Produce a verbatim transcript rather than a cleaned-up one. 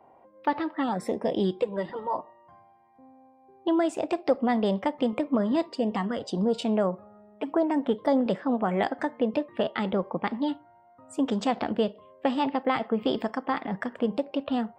và tham khảo sự gợi ý từ người hâm mộ. Nhưng Mây sẽ tiếp tục mang đến các tin tức mới nhất trên tám bảy chín mươi Channel. Đừng quên đăng ký kênh để không bỏ lỡ các tin tức về idol của bạn nhé. Xin kính chào tạm biệt và hẹn gặp lại quý vị và các bạn ở các tin tức tiếp theo.